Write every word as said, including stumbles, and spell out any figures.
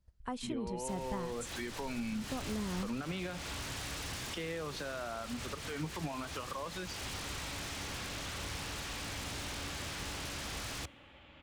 I shouldn't have said that. Yo estudié con, con una amiga que, o sea, nosotros tuvimos como nuestros roces.